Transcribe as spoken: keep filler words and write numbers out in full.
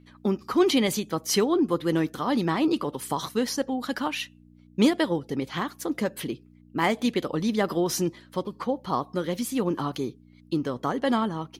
Und kommst du in eine Situation, wo du eine neutrale Meinung oder Fachwissen brauchen kannst? Wir beraten mit Herz und Köpfli. Melde dich bei der Olivia Grossen von der Co-Partner Revision A G in der Dalbenanlage